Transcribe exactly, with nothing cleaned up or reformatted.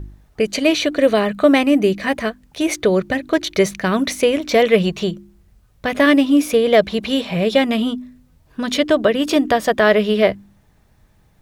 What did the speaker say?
पिछले शुक्रवार को मैंने देखा था कि स्टोर पर कुछ डिस्काउंट सेल चल रही थी। पता नहीं सेल अभी भी है या नहीं। मुझे तो बड़ी चिंता सता रही है।